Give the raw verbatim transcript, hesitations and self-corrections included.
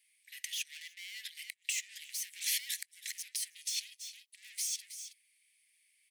L'attachement à la mer, la culture et le savoir-faire que représente ce métier, moi aussi aussi.